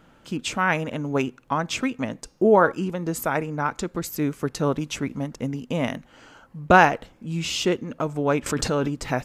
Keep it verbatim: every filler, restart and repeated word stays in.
keep trying and wait on treatment, or even deciding not to pursue fertility treatment in the end. But you shouldn't avoid fertility testing.